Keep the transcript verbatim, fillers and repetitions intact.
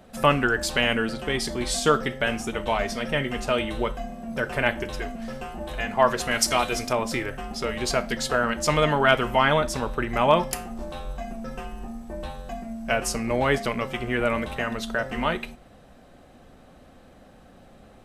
thunder expanders, which basically circuit bends the device, and I can't even tell you what they're connected to. And Harvestman Scott doesn't tell us either, so you just have to experiment. Some of them are rather violent, some are pretty mellow. Add some noise, don't know if you can hear that on the camera's crappy mic.